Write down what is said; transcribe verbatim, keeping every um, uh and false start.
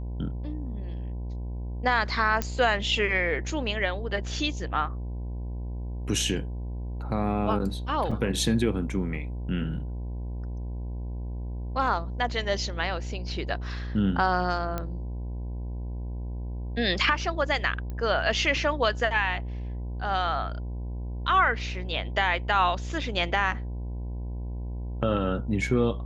嗯，嗯，那她算是著名人物的妻子吗？不是，他哇哦他本身就很著名。嗯哇哦，那真的是蛮有兴趣的。嗯，呃嗯，她生活在哪个？呃是生活在呃二十年代到四十年代？呃，你说